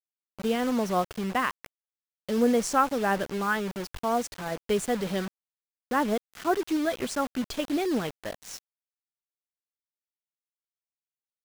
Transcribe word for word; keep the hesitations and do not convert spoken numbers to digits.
The animals all came back, and when they saw the rabbit lying with his paws tied, they said to him, "Rabbit, how did you let yourself be taken in like this?"